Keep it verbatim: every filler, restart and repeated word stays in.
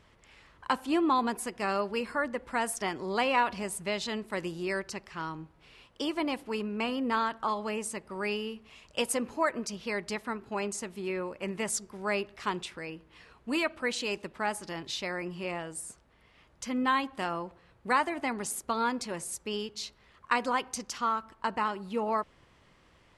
A few moments ago, we heard the President lay out his vision for the year to come. Even if we may not always agree, it's important to hear different points of view in this great country. We appreciate the President sharing his. Tonight, though, rather than respond to a speech, I'd like to talk about your